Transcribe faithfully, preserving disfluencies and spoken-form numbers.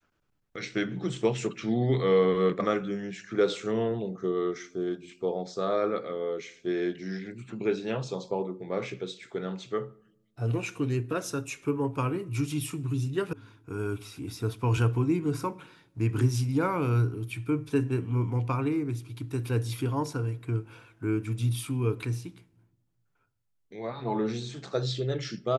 Je fais beaucoup de sport surtout, euh, pas mal de musculation, donc euh, je fais du sport en salle, euh, je fais du jiu-jitsu brésilien, c'est un sport de combat, je sais pas si tu connais un petit peu. Ah non, je connais pas ça. Tu peux m'en parler? Jiu-jitsu brésilien, euh, c'est c'est un sport japonais, il me semble. Mais brésilien, euh, tu peux peut-être m- m'en parler, m'expliquer peut-être la différence avec euh, le jiu-jitsu euh, classique? Ouais, alors le jiu-jitsu traditionnel, je suis pas